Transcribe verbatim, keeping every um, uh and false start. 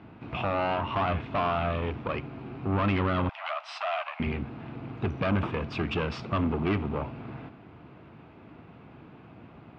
paw, high five, like running around with you outside. I mean, the benefits are just unbelievable.